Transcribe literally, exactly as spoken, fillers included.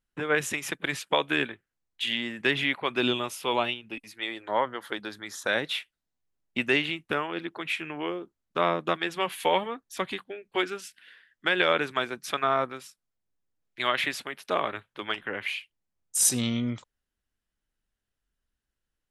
Deu a essência principal dele. De, desde quando ele lançou lá em dois mil e nove, ou foi dois mil e sete. E desde então ele continua da, da mesma forma, só que com coisas melhores, mais adicionadas. Eu acho isso muito da hora, do Minecraft. Sim,